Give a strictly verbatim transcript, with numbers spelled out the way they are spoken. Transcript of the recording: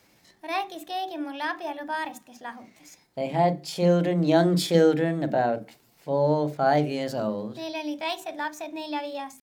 Rääkis keegi mulle abielupaarist, kes lahutas. They had children, young children, about four, five years old. Neil olid väiksed lapsed nelja-viiast.